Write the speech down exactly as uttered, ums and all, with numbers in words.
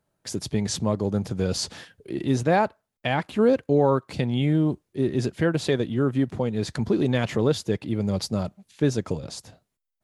that's being smuggled into this. Is that accurate, or can you, is it fair to say that your viewpoint is completely naturalistic, even though it's not physicalist?